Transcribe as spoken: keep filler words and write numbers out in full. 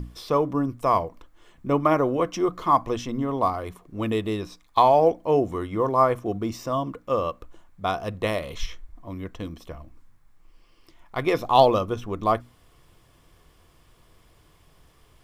sobering thought. No matter what you accomplish in your life, when it is all over, your life will be summed up by a dash on your tombstone. I guess all of us would like